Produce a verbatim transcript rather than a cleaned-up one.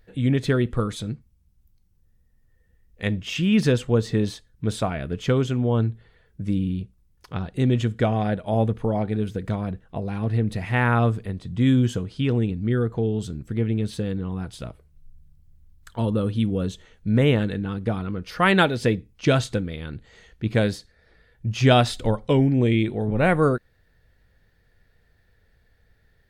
unitary person, and Jesus was his Messiah, the chosen one, the uh, image of God, all the prerogatives that God allowed him to have and to do, so healing and miracles and forgiving of sin and all that stuff. Although he was man and not God. I'm going to try not to say just a man, because just or only or whatever,